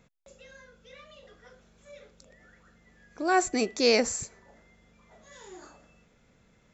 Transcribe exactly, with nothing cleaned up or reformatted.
классный кеес